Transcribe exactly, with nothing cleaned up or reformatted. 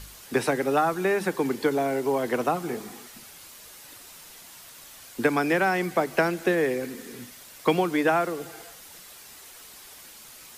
Desagradable se convirtió en algo agradable. De manera impactante, ¿cómo olvidar